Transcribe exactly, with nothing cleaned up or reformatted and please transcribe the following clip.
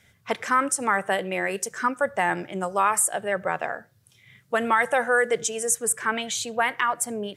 had come to Martha and Mary to comfort them in the loss of their brother. When Martha heard that Jesus was coming, she went out to meet